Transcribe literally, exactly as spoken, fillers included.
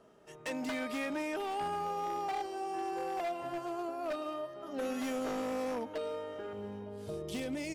and you give me all of you. Give me